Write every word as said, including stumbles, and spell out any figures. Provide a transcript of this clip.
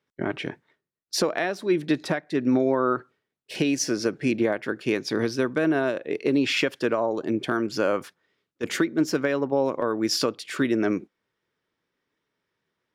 Gotcha. So as we've detected more cases of pediatric cancer, has there been a, any shift at all in terms of the treatments available, or are we still treating them?